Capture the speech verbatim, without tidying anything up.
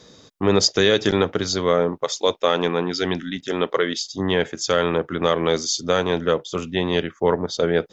Мы настоятельно призываем посла Танина незамедлительно провести неофициальное пленарное заседание для обсуждения реформы Совета.